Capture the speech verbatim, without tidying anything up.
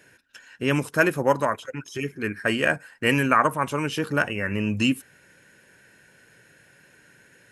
هي مختلفة برضو عن شرم الشيخ للحقيقة، لأن اللي أعرفه عن شرم الشيخ لا يعني نضيف.